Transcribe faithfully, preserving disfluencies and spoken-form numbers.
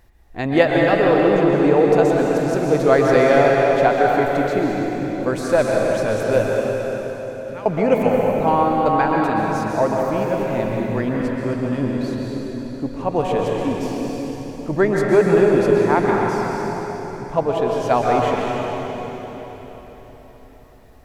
And yet another allusion to the Old Testament, specifically to Isaiah chapter fifty-two, verse seven, which says this: "How beautiful upon the mountains are the feet of him who brings good news, who publishes peace, who brings good news of happiness, who publishes salvation."